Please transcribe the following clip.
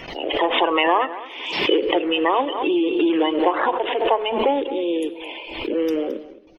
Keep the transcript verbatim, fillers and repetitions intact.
esa enfermedad eh, terminal y, y lo encaja perfectamente y,